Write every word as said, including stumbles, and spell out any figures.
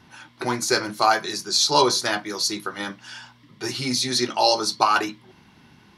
point seven five is the slowest snap you'll see from him, but he's using all of his body